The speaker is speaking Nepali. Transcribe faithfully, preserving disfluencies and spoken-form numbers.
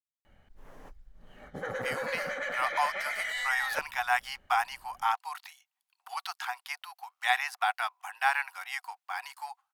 पिउने र औद्योगिक प्रयोजनका लागि पानीको आपूर्ति भूतथाङ्केतुको ब्यारेजबाट भण्डारण गरिएको पानीको